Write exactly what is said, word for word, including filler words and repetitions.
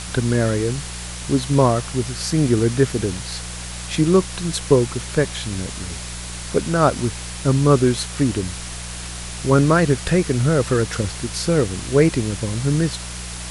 to Marian was marked with a singular diffidence. She looked and spoke affectionately, but not with a mother's freedom. One might have taken her for a trusted servant waiting upon her mistress.